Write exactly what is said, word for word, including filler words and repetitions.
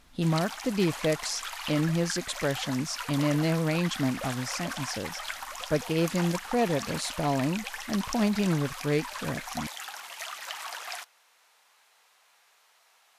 He marked the defects in his expressions and in the arrangement of his sentences, but gave him the credit of spelling and pointing with great correctness.